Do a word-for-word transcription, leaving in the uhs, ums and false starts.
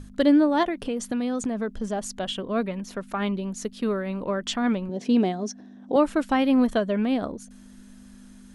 But in the latter case, the males never possess special organs for finding, securing, or charming the females, or for fighting with other males.